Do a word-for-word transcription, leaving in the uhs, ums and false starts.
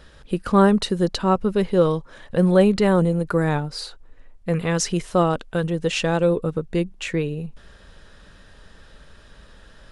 He climbed to the top of a hill and lay down in the grass, and as he thought, under the shadow of a big tree.